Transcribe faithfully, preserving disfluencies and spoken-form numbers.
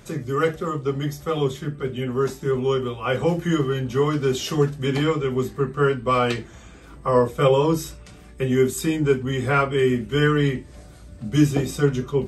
Director of the Mixed Fellowship at University of Louisville. I hope you have enjoyed this short video that was prepared by our fellows, and you have seen that we have a very busy surgical